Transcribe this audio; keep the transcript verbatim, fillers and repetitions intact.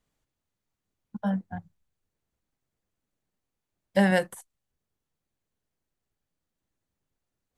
Aynen. Evet.